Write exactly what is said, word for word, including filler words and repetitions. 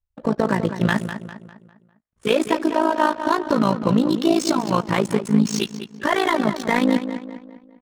ことができます。制作側がファンとのコミュニケーションを大切にし、彼らの期待に